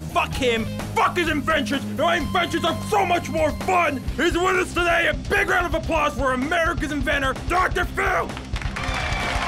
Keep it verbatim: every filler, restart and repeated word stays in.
Fuck him. Fuck his inventions. My inventions are so much more fun. He's with us today. A big round of applause for America's inventor, Doctor Phil.